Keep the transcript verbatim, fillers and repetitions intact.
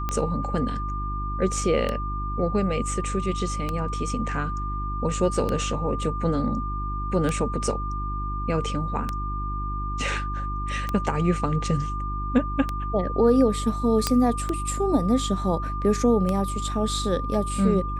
走很困难，而且我会每次出去之前要提醒他，我说走的时候就不能不能说不走，要听话，要打预防针。对，我有时候现在出出门的时候，比如说我们要去超市，要去